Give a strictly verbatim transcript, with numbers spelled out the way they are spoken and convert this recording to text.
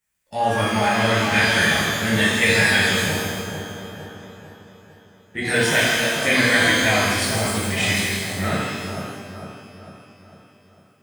all of them by all the background and then hit that microphone. Because that, that demographic balance is constantly shifting, right?